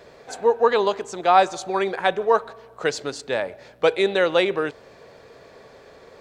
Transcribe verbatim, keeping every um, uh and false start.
We're, we're going to look at some guys this morning that had to work Christmas Day, but in their labors,